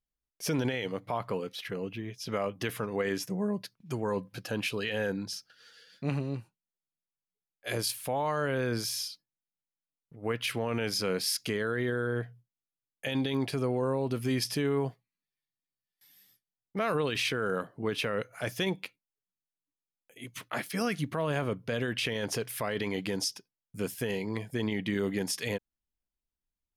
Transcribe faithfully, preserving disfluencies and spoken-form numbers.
It's in the name, Apocalypse Trilogy. It's about different ways the world the world potentially ends. Mm-hmm. As far as which one is a scarier ending to the world of these two, I'm not really sure which are. I think you, I feel like you probably have a better chance at fighting against the Thing than you do against Ant.